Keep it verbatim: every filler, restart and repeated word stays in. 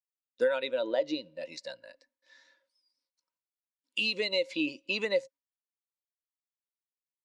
They're not even alleging that he's done that. Even if he, even if